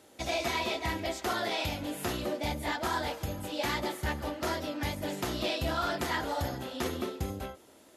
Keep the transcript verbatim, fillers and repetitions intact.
Nedelja jedan bez škole, emisiju deca vole, Klincijada svakom godin, majstorski je i od zavodi.